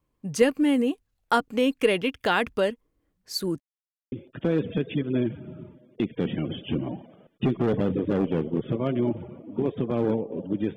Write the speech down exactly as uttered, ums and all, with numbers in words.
जब मैंने अपने क्रेडिट कार्ड पर सूद Kto jest przeciwny i kto się wstrzymał? Dziękuję bardzo za udział w głosowaniu. Głosowało dwadzieścia